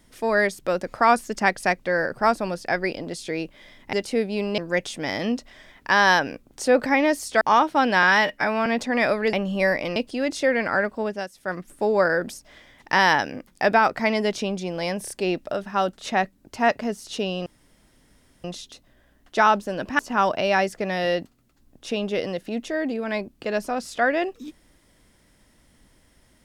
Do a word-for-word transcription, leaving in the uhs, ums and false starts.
force, both across the tech sector, across almost every industry. And the two of you in Richmond. Um, so kind of start off on that, I want to turn it over to and here. And Nick, you had shared an article with us from Forbes um, about kind of the changing landscape of how tech, tech has changed jobs in the past, how A I is going to change it in the future. Do you want to get us all started?